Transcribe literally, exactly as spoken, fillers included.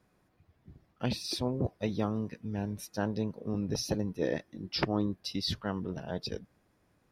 I saw a young man standing on the cylinder and trying to scramble out.